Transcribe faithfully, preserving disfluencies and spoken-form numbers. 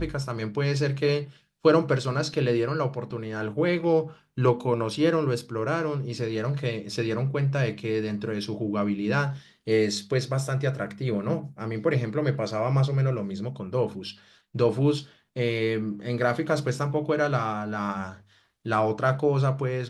también puede ser que fueron personas que le dieron la oportunidad al juego, lo conocieron, lo exploraron y se dieron, que, se dieron cuenta de que dentro de su jugabilidad es pues bastante atractivo, ¿no? A mí, por ejemplo, me pasaba más o menos lo mismo con Dofus. Dofus eh, en gráficas pues tampoco era la, la, la otra cosa pues